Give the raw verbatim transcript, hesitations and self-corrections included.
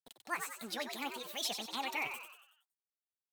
Plus, enjoy guaranteed free shipping and returns.